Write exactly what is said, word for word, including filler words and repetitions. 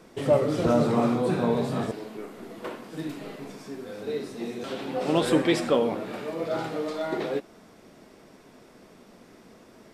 Uno súpisco.